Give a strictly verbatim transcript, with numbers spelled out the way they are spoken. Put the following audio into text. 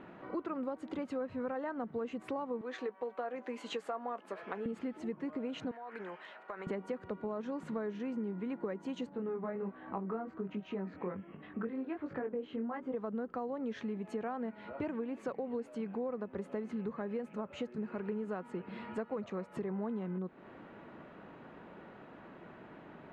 Утром двадцать третьего февраля на площадь Славы вышли полторы тысячи самарцев. Они несли цветы к вечному огню в память о тех, кто положил свою жизнь в Великую Отечественную войну, афганскую, чеченскую. К горельефу скорбящей матери в одной колонне шли ветераны, первые лица области и города, представители духовенства, общественных организаций. Закончилась церемония минут